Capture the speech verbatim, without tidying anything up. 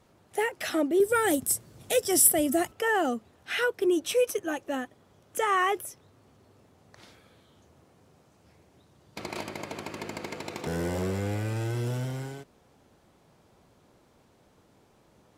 That can't be right. It just saved that girl. How can he treat it like that? Dad?